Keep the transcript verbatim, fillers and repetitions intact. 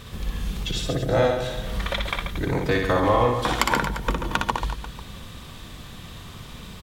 Just like that. We're going to take our mount.